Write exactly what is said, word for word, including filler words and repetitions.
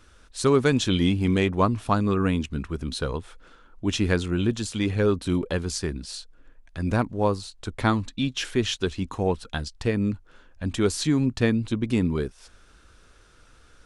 So eventually he made one final arrangement with himself, which he has religiously held to ever since, and that was to count each fish that he caught as ten, and to assume ten to begin with.